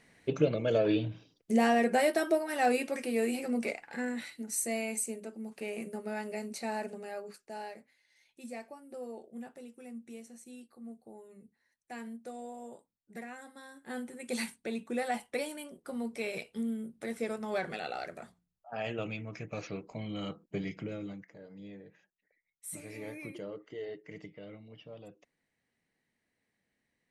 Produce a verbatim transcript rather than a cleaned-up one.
Película no me la vi. La verdad yo tampoco me la vi porque yo dije como que, ah, no sé, siento como que no me va a enganchar, no me va a gustar. Y ya cuando una película empieza así como con tanto drama antes de que la película la estrenen, como que mm, prefiero no vérmela, la verdad. Ah, es lo mismo que pasó con la película de Blancanieves. No sé si has Sí. escuchado que criticaron mucho a la